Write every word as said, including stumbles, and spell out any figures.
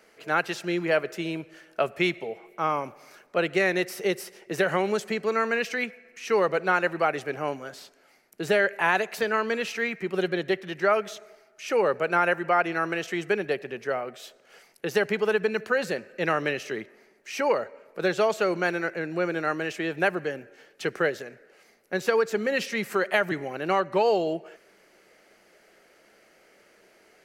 It's not just me. We have a team of people. Um, but again, it's it's is there homeless people in our ministry? Sure, but not everybody's been homeless. Is there addicts in our ministry? People that have been addicted to drugs? Sure, but not everybody in our ministry has been addicted to drugs. Is there people that have been to prison in our ministry? Sure, but there's also men and women in our ministry that have never been to prison. And so it's a ministry for everyone. And our goal